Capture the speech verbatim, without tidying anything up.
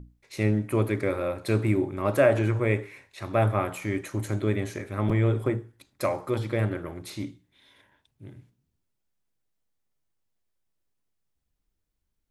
先做这个遮蔽物，然后再来就是会想办法去储存多一点水分，他们又会找各式各样的容器。嗯。